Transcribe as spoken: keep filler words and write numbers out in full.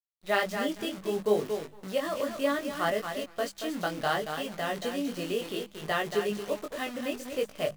राजनीतिक भूगोल। यह उद्यान भारत के पश्चिम बंगाल के दार्जिलिंग जिले के दार्जिलिंग उपखंड में स्थित है।